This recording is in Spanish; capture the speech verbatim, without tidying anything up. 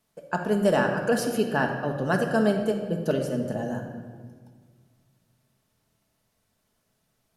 aprenderá a clasificar automáticamente vectores de entrada.